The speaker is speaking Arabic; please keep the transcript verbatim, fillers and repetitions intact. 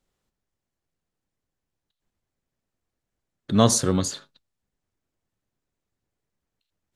نصر مثلا.